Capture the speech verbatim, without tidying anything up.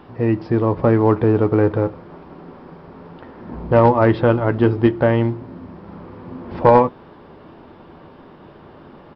eight oh five voltage regulator. Now I shall adjust the time for